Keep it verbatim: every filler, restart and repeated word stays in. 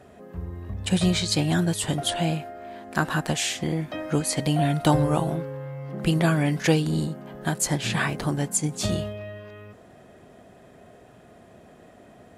究竟是怎样的纯粹，让他的诗如此令人动容，并让人追忆那曾是孩童的自己？